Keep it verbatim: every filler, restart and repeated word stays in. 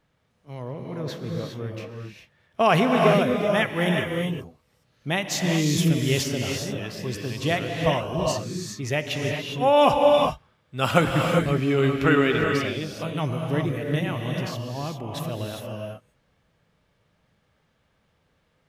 All right, what else we got, Reg? Oh, here we go. Matt Rendell. Matt's news from yesterday was that Jack Bowes is actually... Oh! No, have you pre-reading this? No, I'm reading it now. I just, my eyeballs fell out.